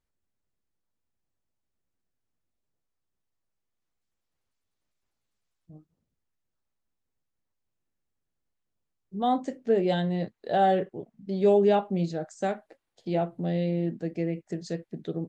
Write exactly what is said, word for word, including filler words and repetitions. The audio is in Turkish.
Mantıklı yani, eğer bir yol yapmayacaksak, ki yapmayı da gerektirecek bir durum